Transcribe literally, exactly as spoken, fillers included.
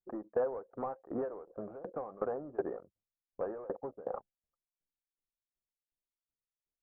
tēvot smarti ieroci un žetonu reņģeriem, lai ieliek muzejā.